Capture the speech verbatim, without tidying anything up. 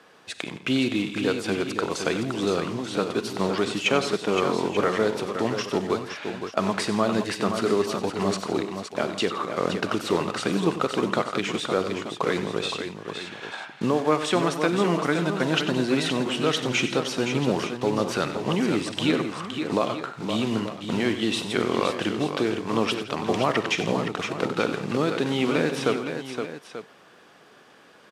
империи или от Советского Союза. Ну, соответственно, уже сейчас это выражается в том, чтобы максимально дистанцироваться от Москвы, от тех интеграционных союзов, которые как-то еще связывают Украину и Россию. Но во всем остальном Украина, конечно, независимым государством считаться не может полноценным. У нее есть герб, флаг, гимн, у нее есть атрибуты, множество там бумажек, чиновников и так далее. Но это не является